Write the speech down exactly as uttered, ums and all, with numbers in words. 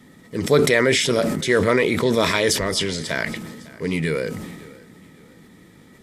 Inflict damage to, the, to your opponent equal to the highest monster's attack when you do it.